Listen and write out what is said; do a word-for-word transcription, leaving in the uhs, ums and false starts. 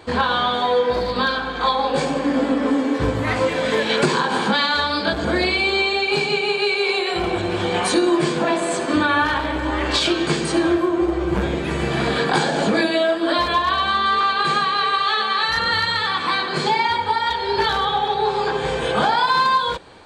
Call my own. I found a thrill to press my cheek to, a thrill that I have never known. Oh.